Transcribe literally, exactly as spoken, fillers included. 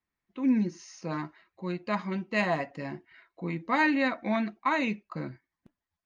tunnissa, kui tahon täätä, kui palja on aikõ